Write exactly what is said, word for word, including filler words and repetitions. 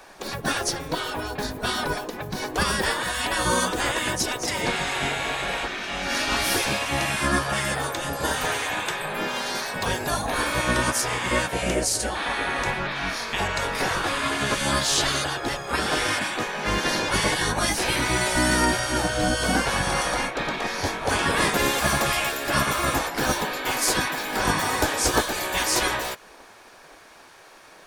But tomorrow, tomorrow, but I know that today I feel a little bit lighter when the world's heavy storm and the colors shine a bit brighter when I'm with you. Wherever we go, go, it's so cold, it's so, it's so.